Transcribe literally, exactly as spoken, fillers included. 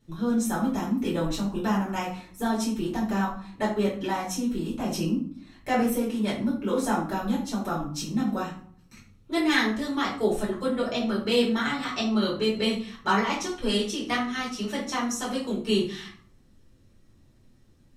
hơn sáu mươi tám tỷ đồng trong quý ba năm nay do chi phí tăng cao, đặc biệt là chi phí tài chính. ca bê xê ghi nhận mức lỗ ròng cao nhất trong vòng chín năm qua. Ngân hàng Thương mại Cổ phần Quân đội em bê, mã là em bê bê, báo lãi trước thuế chỉ tăng hai mươi chín phần trăm so với cùng kỳ.